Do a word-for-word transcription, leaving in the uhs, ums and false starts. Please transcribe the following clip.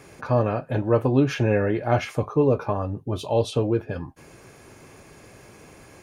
Khanna and revolutionary Ashfaqullah Khan was also with him.